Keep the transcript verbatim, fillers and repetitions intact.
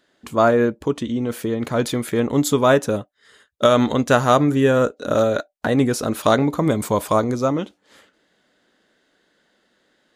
weil Proteine fehlen, Kalzium fehlen und so weiter. Ähm, und da haben wir äh, einiges an Fragen bekommen. Wir haben Vorfragen gesammelt.